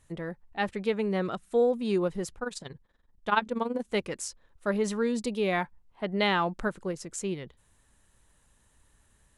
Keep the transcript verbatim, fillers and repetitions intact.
after giving them a full view of his person, dived among the thickets, for his ruse de guerre had now perfectly succeeded.